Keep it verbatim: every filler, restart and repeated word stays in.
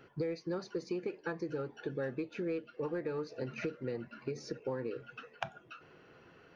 There is no specific antidote to barbiturate overdose and treatment is supportive.